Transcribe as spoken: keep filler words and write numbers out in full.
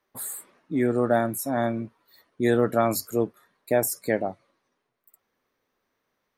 of Eurodance and Eurotrance group Cascada.